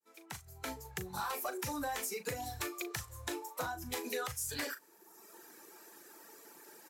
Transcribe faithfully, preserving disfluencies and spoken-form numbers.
а фортуна тебе подмигнет слегка.